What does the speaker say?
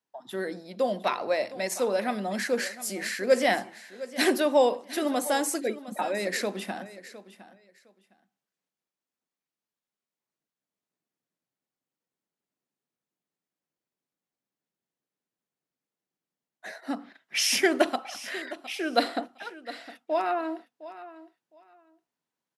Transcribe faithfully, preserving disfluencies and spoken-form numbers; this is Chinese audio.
就是移动靶位，每次我在上面能射几十个箭，但最后就那么三四个靶位也射不全。是的，是的，是的，是的，哇哇哇！